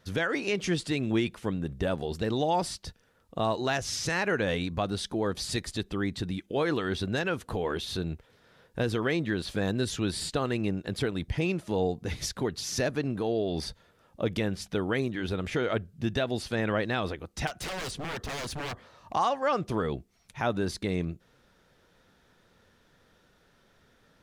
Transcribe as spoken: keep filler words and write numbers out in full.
It's a very interesting week from the Devils. They lost uh, last Saturday by the score of six to three to the Oilers. And then, of course, and as a Rangers fan, this was stunning and, and certainly painful. They scored seven goals against the Rangers. And I'm sure the Devils fan right now is like, well, t- tell us more, tell us more. I'll run through how this game